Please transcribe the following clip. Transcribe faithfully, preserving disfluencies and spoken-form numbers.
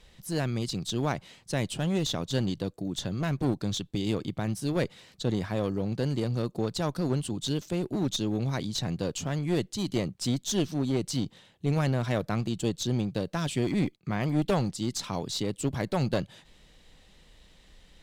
自然美景之外，在穿越小镇里的古城漫步更是别有一番滋味。这里还有荣登联合国教科文组织非物质文化遗产的穿越祭典及致富业绩。另外呢，还有当地最知名的大学浴、鳗鱼洞及草鞋猪排洞等。